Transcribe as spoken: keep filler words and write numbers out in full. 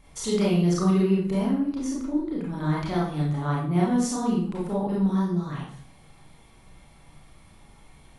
Mister Dane is going to be very disappointed when I tell him that I never saw you before in my life.